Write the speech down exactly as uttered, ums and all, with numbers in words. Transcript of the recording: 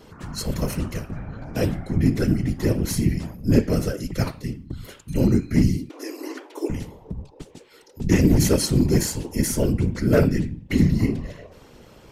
centrafricain. Un coup d'état militaire ou civil n'est pas à écarter dans le pays des mille collines. Denis Sassou Nguesso est sans doute l'un des piliers